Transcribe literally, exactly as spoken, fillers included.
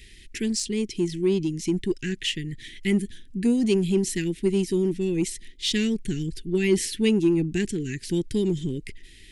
translate his readings into action, and, goading himself with his own voice, shout out while swinging a battle axe or tomahawk.